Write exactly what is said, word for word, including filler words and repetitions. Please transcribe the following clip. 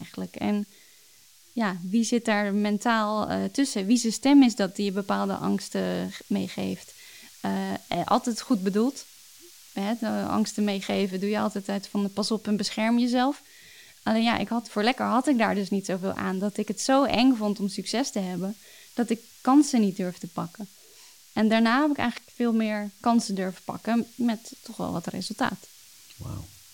eigenlijk. En ja, wie zit daar mentaal uh, tussen? Wie zijn stem is dat die je bepaalde angsten meegeeft? Uh, eh, altijd goed bedoeld. Hè, de angsten meegeven doe je altijd uit van pas op en bescherm jezelf. Alleen ja, ik had, voor lekker had ik daar dus niet zoveel aan. Dat ik het zo eng vond om succes te hebben, dat ik kansen niet durfde pakken. En daarna heb ik eigenlijk veel meer kansen durven pakken met toch wel wat resultaat. Wauw.